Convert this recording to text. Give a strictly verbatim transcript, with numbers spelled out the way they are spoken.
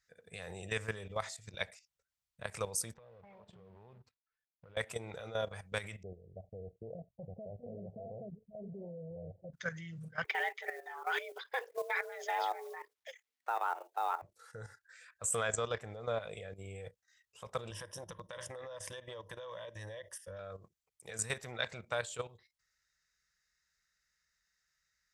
يعني ليفل الوحش في الأكل. أكلة بسيطة ما بتاخدش مجهود، ولكن أنا بحبها جدا، اللحمة المسلوقة بحطها في أي بهارات. برضه الحتة دي من الأكلات الرهيبة الواحد ما يزهقش منها. طبعا طبعا. أصلا عايز أقول لك إن أنا يعني الفترة اللي فاتت أنت كنت عارف إن أنا في ليبيا وكده وقاعد هناك، ف يعني زهقت من الأكل بتاع الشغل.